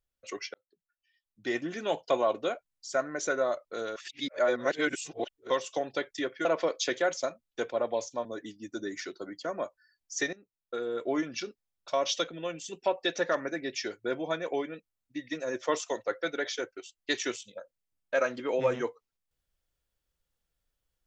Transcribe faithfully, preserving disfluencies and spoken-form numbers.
çok şey yaptım. Belli noktalarda sen mesela e, first contact'ı yapıyor tarafa çekersen de para basmanla ilgili de değişiyor tabii ki ama senin e, oyuncun karşı takımın oyuncusunu pat diye tek hamlede geçiyor. Ve bu hani oyunun bildiğin hani first contact'ta direkt şey yapıyorsun. Geçiyorsun yani. Herhangi bir olay Hı-hı. yok.